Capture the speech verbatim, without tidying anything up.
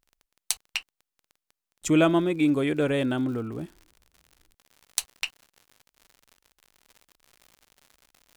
Chula ma Migingo yudore e nam Lolwe.